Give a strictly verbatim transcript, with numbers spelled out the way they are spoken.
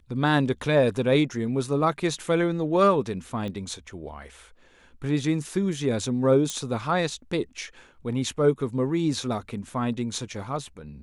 The man declared that Adrian was the luckiest fellow in the world in finding such a wife, but his enthusiasm rose to the highest pitch when he spoke of Marie's luck in finding such a husband.